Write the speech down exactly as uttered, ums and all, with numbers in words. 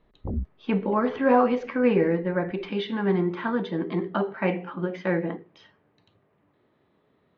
He bore throughout his career the reputation of an intelligent and upright public servant.